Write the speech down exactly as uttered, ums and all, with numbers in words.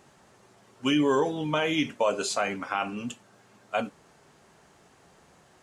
We were all made by the same hand, and